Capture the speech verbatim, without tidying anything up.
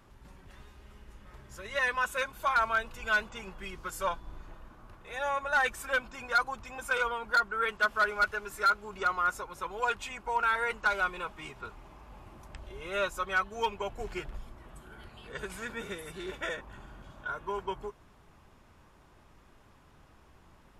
So yeah, I must say him farm and thing and thing people, so you know, I like see them thing, a good thing I say you man grab the renter from him and tell me say a good yam and something. So I hold three pound and renter yam, you know, people. Yeah, so I go home go cook it. You see me? Yeah. I go go cook.